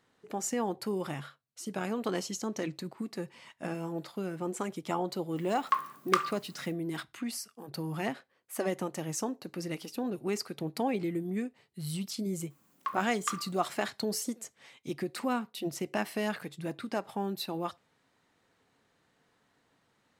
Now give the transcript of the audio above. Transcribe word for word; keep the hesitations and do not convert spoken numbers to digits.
penser en taux horaire. Si par exemple ton assistante elle te coûte euh, entre vingt-cinq et quarante euros de l'heure, mais que toi tu te rémunères plus en taux horaire, ça va être intéressant de te poser la question de où est-ce que ton temps il est le mieux utilisé. Pareil, si tu dois refaire ton site et que toi tu ne sais pas faire, que tu dois tout apprendre sur WordPress,